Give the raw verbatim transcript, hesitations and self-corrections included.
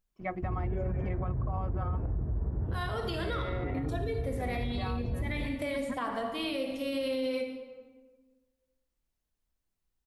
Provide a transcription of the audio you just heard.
Ti capita mai di sentire qualcosa Ah, oddio, no, che eventualmente ti sarei, piace? sarei interessata. Te che,